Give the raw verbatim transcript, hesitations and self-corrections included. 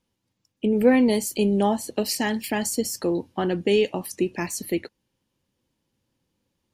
Inverness in north of San Francisco on a bay of the Pacific.